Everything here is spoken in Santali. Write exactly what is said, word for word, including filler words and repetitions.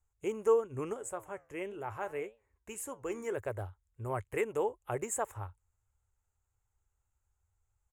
ᱤᱧ ᱫᱚ ᱱᱩᱱᱟᱹᱜ ᱥᱟᱯᱷᱟ ᱴᱨᱮᱱ ᱞᱟᱦᱟᱨᱮ ᱛᱤᱥᱦᱚᱸ ᱵᱟᱹᱧ ᱧᱮᱞ ᱟᱠᱟᱫᱟ ! ᱱᱚᱶᱟ ᱴᱨᱮᱱ ᱫᱚ ᱟᱹᱰᱤ ᱥᱟᱯᱷᱟ !